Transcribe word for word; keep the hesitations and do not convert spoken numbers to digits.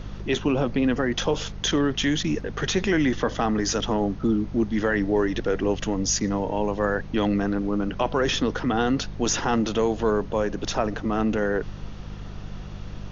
It will have been a very tough tour of duty, particularly for families at home who would be very worried about loved ones, you know, all of our young men and women. Operational command was handed over by the battalion commander